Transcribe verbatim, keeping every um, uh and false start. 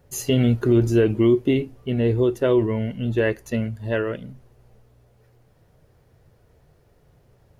The scene includes a groupie in a hotel room injecting heroin.